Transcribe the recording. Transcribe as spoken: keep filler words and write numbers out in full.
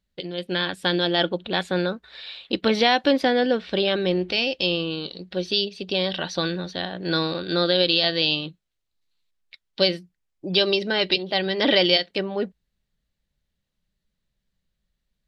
que no es nada sano a largo plazo, ¿no? Y pues ya pensándolo fríamente, eh, pues sí, sí tienes razón, o sea, no, no debería de, pues yo misma de pintarme una realidad que muy